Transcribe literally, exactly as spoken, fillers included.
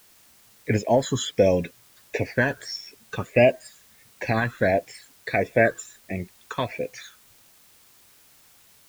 It is also spelled Kafetz, Kafetz, Kaifetz, Kaifetz, and Kafetz.